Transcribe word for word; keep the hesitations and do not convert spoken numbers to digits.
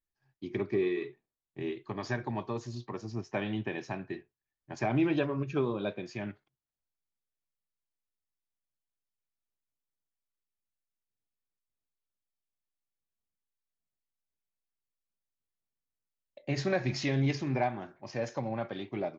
Y creo que eh, conocer como todos esos procesos está bien interesante. O sea, a mí me llama mucho la atención. Es una ficción y es un drama, o sea, es como una película